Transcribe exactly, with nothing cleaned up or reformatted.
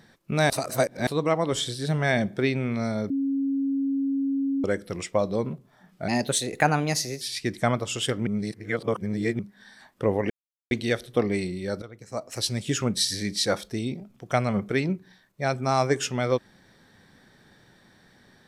Ναι, θα, θα, αυτό το πράγμα το συζητήσαμε πριν break, τέλος πάντων. Ε, το, κάναμε μια συζήτηση σχετικά με τα social media, προβολή, και γι' αυτό το λέει η Άντρα, και θα, θα συνεχίσουμε τη συζήτηση αυτή που κάναμε πριν για να την αναδείξουμε εδώ.